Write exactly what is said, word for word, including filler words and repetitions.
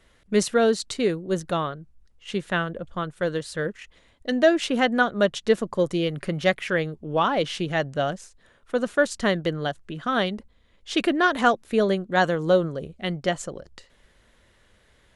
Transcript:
Miss Rose, too, was gone, she found upon further search, and though she had not much difficulty in conjecturing why she had thus, for the first time, been left behind, she could not help feeling rather lonely and desolate.